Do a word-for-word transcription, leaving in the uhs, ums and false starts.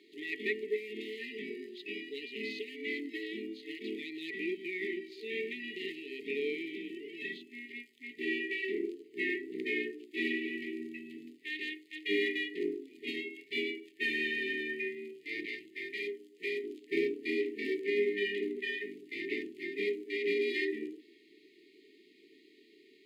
My big brother knows it was a summer dance. That's why my bluebirds singing the blues.